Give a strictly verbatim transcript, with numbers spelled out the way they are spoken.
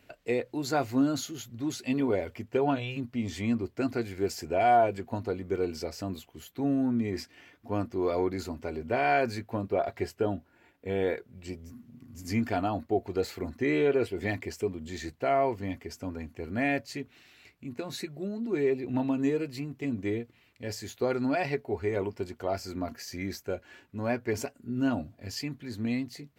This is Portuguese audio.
é, os avanços dos Anywhere, que estão aí impingindo tanto a diversidade, quanto a liberalização dos costumes, quanto a horizontalidade, quanto a questão é, de desencanar um pouco das fronteiras, vem a questão do digital, vem a questão da internet. Então, segundo ele, uma maneira de entender essa história não é recorrer à luta de classes marxista, não é pensar... Não, é simplesmente